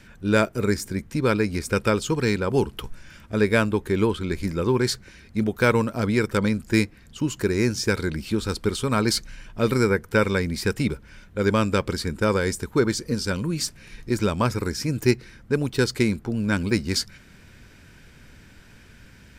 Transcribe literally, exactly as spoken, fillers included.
la restrictiva ley estatal sobre el aborto, alegando que los legisladores invocaron abiertamente sus creencias religiosas personales al redactar la iniciativa. La demanda presentada este jueves en San Luis es la más reciente de muchas que impugnan leyes